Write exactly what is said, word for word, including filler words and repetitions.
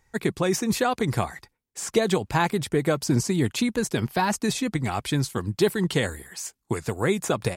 Marketplace and shopping cart. Schedule package pickups and see your cheapest and fastest shipping options from different carriers with rates up to